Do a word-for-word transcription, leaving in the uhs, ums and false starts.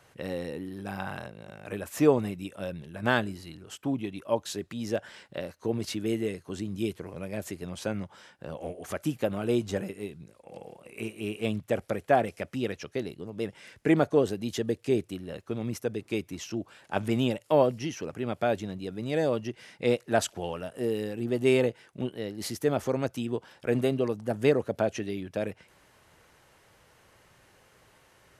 eh, la relazione di ehm, l'analisi, lo studio di Ocse Pisa, eh, come ci vede così indietro, ragazzi che non sanno eh, o, o faticano a leggere eh, o, e, e a interpretare e capire ciò che leggono. Bene, prima cosa dice Becchetti, l'economista Becchetti, su Avvenire Oggi, sulla prima pagina di Avvenire Oggi, è la scuola, eh, rivedere un, eh, il sistema formativo rendendolo davvero capace di aiutare